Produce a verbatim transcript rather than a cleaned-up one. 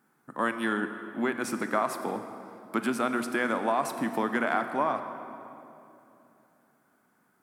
or in your witness of the gospel, but just understand that lost people are going to act lost.